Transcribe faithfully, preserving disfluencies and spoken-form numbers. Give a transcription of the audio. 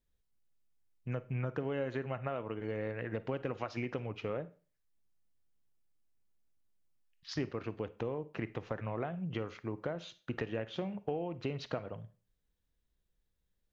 No, no te voy a decir más nada porque después te lo facilito mucho, ¿eh? Sí, por supuesto, Christopher Nolan, George Lucas, Peter Jackson o James Cameron.